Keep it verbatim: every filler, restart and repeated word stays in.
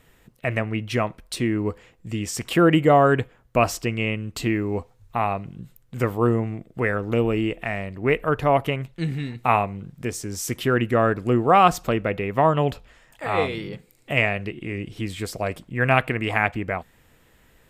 And then we jump to the security guard busting into um, the room where Lily and Whit are talking. Mm-hmm. Um, this is security guard Lou Ross, played by Dave Arnold. Hey. Um, and he's just like, you're not going to be happy about